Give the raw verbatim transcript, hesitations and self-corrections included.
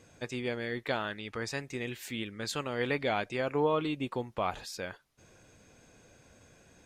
I nativi americani presenti nel film sono relegati a ruoli di comparse.